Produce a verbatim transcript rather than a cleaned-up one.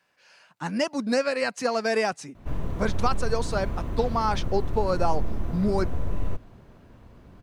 A nebuď neveriaci, ale veriaci. Verš dvadsaťosem, a Tomáš odpovedal, môj